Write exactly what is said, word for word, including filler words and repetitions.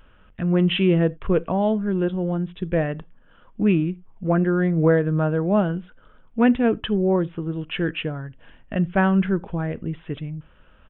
And when she had put all her little ones to bed, we, wondering where the mother was, went out towards the little churchyard and found her quietly sitting.